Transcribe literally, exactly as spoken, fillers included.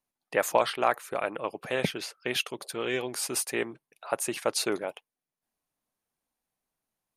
Der Vorschlag für ein europäisches Restrukturierungssystem hat sich verzögert.